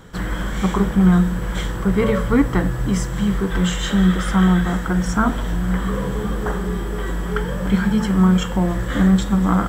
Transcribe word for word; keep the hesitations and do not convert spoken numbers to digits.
вокруг меня. Поверив в это и сбив это ощущение до самого конца, приходите в мою школу. Я начала